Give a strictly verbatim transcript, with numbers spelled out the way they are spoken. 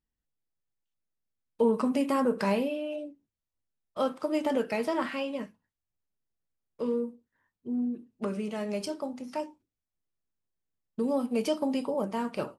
Ừ, công ty tao được cái ờ, công ty tao được cái rất là hay nha. Ừ. ừm, Bởi vì là ngày trước công ty cách đúng rồi, ngày trước công ty cũ của tao kiểu